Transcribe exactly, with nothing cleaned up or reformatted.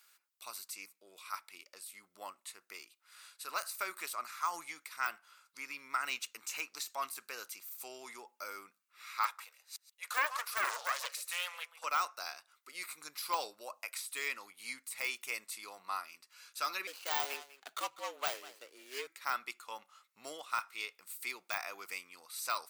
positive or happy as you want to be. So let's focus on how you can really manage and take responsibility for your own happiness. You can't control what is externally put out there, but you can control what external you take into your mind. So I'm going to be sharing a couple of ways that you can become more happier and feel better within yourself.